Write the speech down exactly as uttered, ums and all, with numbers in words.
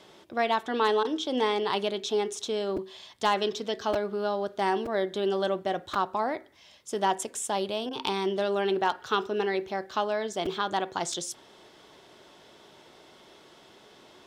right after my lunch, and then I get a chance to dive into the color wheel with them. We're doing a little bit of pop art, so that's exciting, and they're learning about complementary pair colors and how that applies to